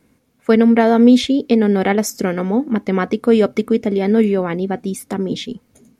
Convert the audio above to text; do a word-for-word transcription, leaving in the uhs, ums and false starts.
Fue nombrado Amici en honor al astrónomo, matemático y óptico italiano Giovanni Battista Amici.